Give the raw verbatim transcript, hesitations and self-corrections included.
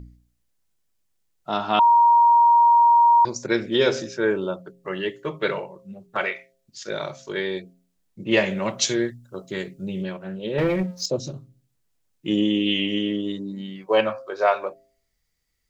Ajá, esos tres días hice el anteproyecto, pero no paré. O sea, fue día y noche, creo que ni me bañé. Y bueno, pues ya lo